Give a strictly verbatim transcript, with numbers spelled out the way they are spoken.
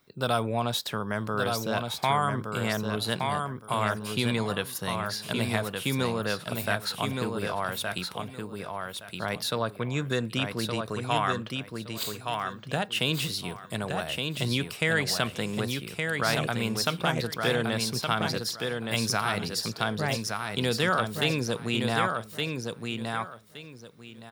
that I want us to remember that is that harm and resentment are cumulative things, and they have cumulative effects on who we are as people. Right? So, like when you've been deeply, deeply harmed, deeply, deeply harmed, that changes you in a way, and you carry something with you. Right? I mean, sometimes it's bitterness, sometimes it's anxiety, sometimes it's anxiety. You know, there are things that we now, there are things that we now, things that we now.